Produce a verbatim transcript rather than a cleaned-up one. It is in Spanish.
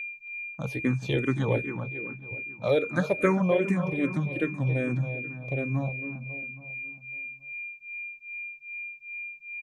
Así que sí, yo creo que igual, igual, igual. A ver, déjate una última porque tengo que ir a comer para no